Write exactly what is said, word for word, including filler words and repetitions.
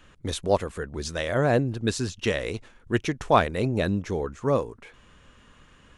Miss Waterford was there, and Missus J, Richard Twining, and George Road.